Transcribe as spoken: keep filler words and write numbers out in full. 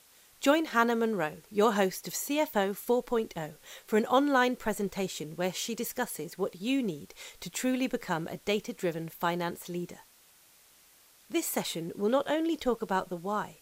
Join Hannah Monroe, your host of C F O four point oh, for an online presentation where she discusses what you need to truly become a data-driven finance leader. This session will not only talk about the why,